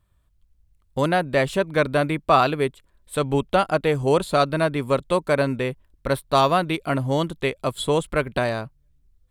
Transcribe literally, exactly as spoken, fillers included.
ਉਨ੍ਹਾਂ ਦਹਿਸ਼ਤਗਰਦਾਂ ਦੀ ਭਾਲ ਵਿੱਚ ਸਬੂਤਾਂ ਅਤੇ ਹੋਰ ਸਾਧਨਾਂ ਦੀ ਵਰਤੋਂ ਕਰਨ ਦੇ ਪ੍ਰਸਤਾਵਾਂ ਦੀ ਅਣਹੋਂਦ ਤੇ ਅਫ਼ਸੋਸ ਪ੍ਰਗਟਾਇਆ।